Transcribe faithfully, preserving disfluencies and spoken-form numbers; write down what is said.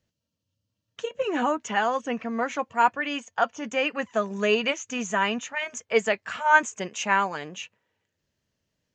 Keeping hotels and commercial properties up to date with the latest design trends is a constant challenge.